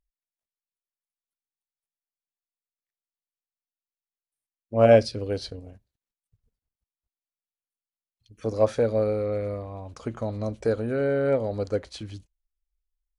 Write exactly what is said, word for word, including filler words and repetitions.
Ouais, c'est vrai, c'est vrai. Il faudra faire euh, un truc en intérieur, en mode activité.